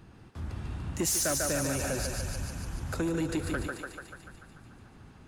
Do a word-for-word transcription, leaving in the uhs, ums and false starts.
This subfamily has clearly different